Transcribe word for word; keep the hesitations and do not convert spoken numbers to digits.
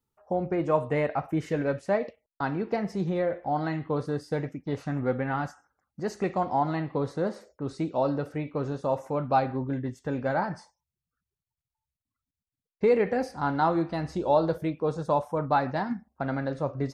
homepage of their official website, and you can see here online courses, certification, webinars. Just click on online courses to see all the free courses offered by Google Digital Garage. Here it is, and now you can see all the free courses offered by them. Fundamentals of Digital